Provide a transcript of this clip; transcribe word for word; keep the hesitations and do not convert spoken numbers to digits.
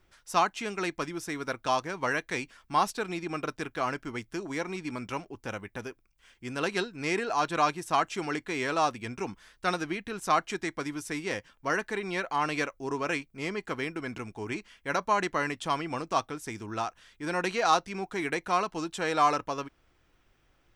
சாட்சியங்களை பதிவு செய்வதற்காக வழக்கை மாஸ்டர் நீதிமன்றத்திற்கு அனுப்பி வைத்து உயர்நீதிமன்றம் உத்தரவிட்டது. இந்நிலையில் நேரில் ஆஜராகி சாட்சியம் அளிக்க இயலாது என்றும் தனது வீட்டில் சாட்சியத்தை பதிவு செய்ய வழக்கறிஞர் ஆணையர் ஒருவரை நியமிக்க வேண்டும் என்றும் கோரி எடப்பாடி பழனிசாமி மனு தாக்கல் செய்துள்ளார். இதனிடையே அதிமுக இடைக்கால பொதுச் செயலாளர் பதவி